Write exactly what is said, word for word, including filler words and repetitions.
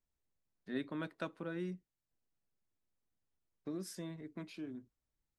E aí, como é que tá por aí? Tudo sim, e contigo?